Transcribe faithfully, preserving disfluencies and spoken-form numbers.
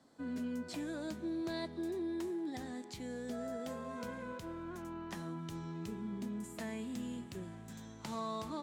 Trước mắt là trời tòng say hò